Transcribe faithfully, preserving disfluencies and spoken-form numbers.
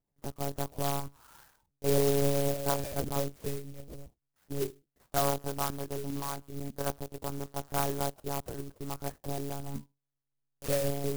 questa cosa qua, e salva il segno, sì, stavo osservando delle immagini, però so che quando fa salva si apre l'ultima cartella, no? E